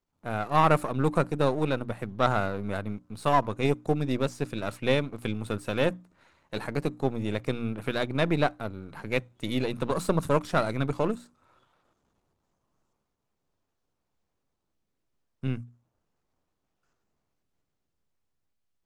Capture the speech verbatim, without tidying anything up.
آه، اعرف املكها كده واقول انا بحبها، يعني صعبة. هي الكوميدي بس في الافلام في المسلسلات، الحاجات الكوميدي، لكن في الاجنبي لا، الحاجات تقيلة. انت بقى اصلا ما اتفرجتش على الاجنبي خالص؟ امم.